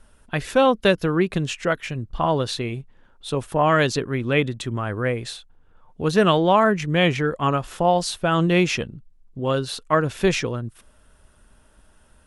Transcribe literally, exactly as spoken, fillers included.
I felt that the Reconstruction policy, so far as it related to my race, was in a large measure on a false foundation, was artificial and